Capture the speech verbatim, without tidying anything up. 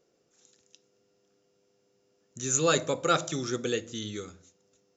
дизлайк поправьте уже блядь ее